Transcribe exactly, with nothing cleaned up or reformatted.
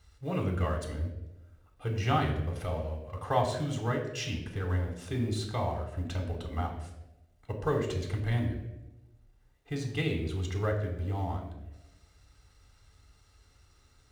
One of the guardsmen, a giant of a fellow, across whose right cheek there ran a thin scar from temple to mouth, approached his companion. His gaze was directed beyond.